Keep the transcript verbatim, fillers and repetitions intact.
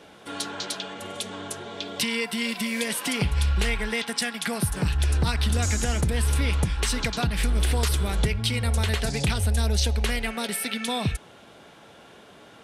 T D D U S T 내가 letar 전이 고스나 아킬라가 다른 best fit 시간반에 흠은 false one 데키나만의 답이 가사나로 조금 매년 말이 쓰기 뭐